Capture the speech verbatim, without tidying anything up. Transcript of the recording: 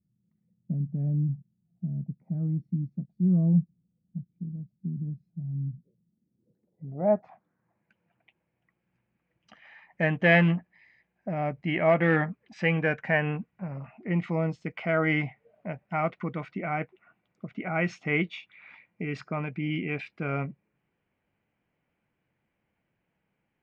and then uh, the carry C sub zero. Actually, let's do this um, in red. And then uh, the other thing that can uh, influence the carry uh, output of the I of the I stage is going to be if the